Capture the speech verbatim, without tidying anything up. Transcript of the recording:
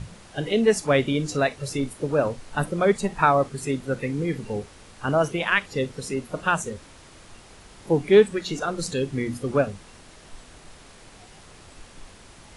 And in this way the intellect precedes the will, as the motive power precedes the thing movable, and as the active precedes the passive. For good which is understood moves the will.